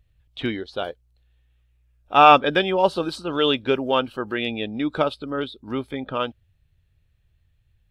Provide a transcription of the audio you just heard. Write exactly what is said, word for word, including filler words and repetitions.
to your site. Um, and then you also, this is a really good one for bringing in new customers, roofing con